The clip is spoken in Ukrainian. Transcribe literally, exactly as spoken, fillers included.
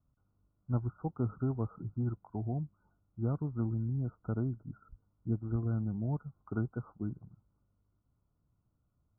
На високих гривах гір кругом яру зеленіє старий ліс, як зелене море, вкрите хвилями.